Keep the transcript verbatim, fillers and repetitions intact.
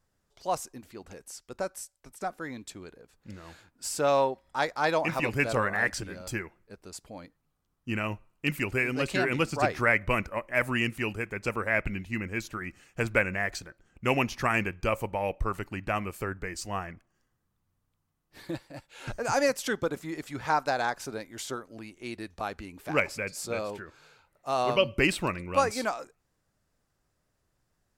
plus infield hits, but that's that's not very intuitive. No. So I, I don't infield have a hits are an accident too at this point. You know, infield hit unless you're unless it's right. a drag bunt. Every infield hit that's ever happened in human history has been an accident. No one's trying to duff a ball perfectly down the third base line. I mean, it's true, but if you if you have that accident, you're certainly aided by being fast. Right, that's so, that's true. Um, what about base running runs? But you know.